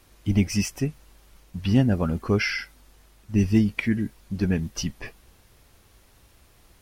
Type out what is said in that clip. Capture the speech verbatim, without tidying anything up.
Il existait, bien avant le coche, des véhicules de même type.